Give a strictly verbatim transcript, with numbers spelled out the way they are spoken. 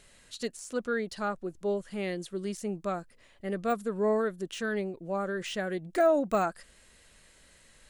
its slippery top with both hands, releasing Buck, and above the roar of the churning water shouted, "Go, Buck!"